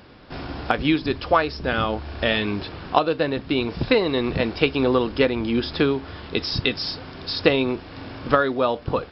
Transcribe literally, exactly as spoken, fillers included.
I've used it twice now, and other than it being thin and, and taking a little getting used to, it's, it's staying very well put.